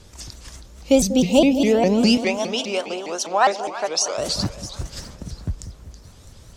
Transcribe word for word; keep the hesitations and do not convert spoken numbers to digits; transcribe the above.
His behavior in leaving immediately was widely criticized.